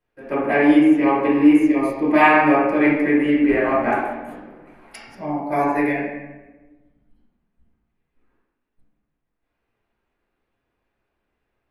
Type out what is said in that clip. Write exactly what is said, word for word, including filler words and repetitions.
Bravissimo, bellissimo, stupendo, attore incredibile, vabbè, sono cose che...